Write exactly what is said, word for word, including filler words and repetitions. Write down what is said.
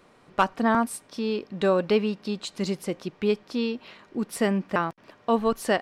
patnáct do devět čtyřicet pět u centra, ovoce